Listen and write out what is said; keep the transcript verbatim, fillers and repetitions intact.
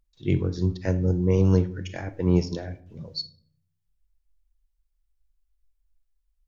The city was intended mainly for Japanese nationals.